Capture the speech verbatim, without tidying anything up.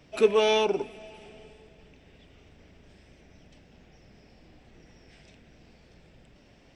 أكبر.